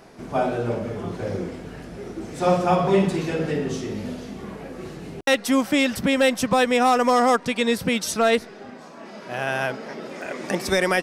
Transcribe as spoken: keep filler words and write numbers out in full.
So tá buinte gan duine sin. Due field to be mentioned by Micheál Ó Muircheartaigh in his speech tonight. Um, thanks very much.